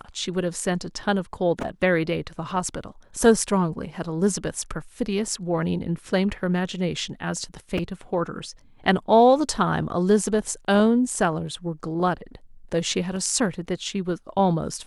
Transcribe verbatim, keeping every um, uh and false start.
she would have sent a ton of coal that very day to the hospital. So strongly had Elizabeth's perfidious warning inflamed her imagination as to the fate of hoarders, and all the time Elizabeth's own cellars were glutted, though she had asserted that she was almost